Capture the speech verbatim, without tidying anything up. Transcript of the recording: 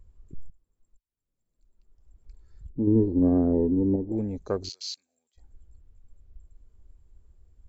Не знаю, не могу никак заснуть.